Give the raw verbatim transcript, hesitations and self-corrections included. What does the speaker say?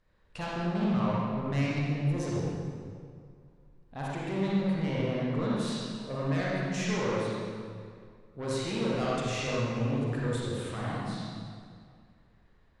Captain Nemo remained invisible. After giving the Canadian a glimpse of American shores, was he about to show me the coast of France?